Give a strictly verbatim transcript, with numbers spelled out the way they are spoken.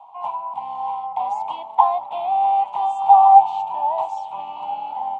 Es gibt ein ewiges Reich des Friedens.